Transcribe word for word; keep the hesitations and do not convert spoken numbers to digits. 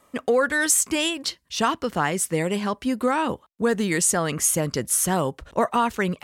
Order stage? Shopify's there to help you grow. Whether you're selling scented soap or offering